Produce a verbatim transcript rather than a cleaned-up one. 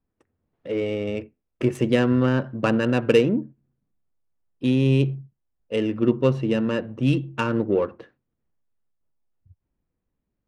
eh, que se llama Banana Brain y el grupo se llama The N-Word.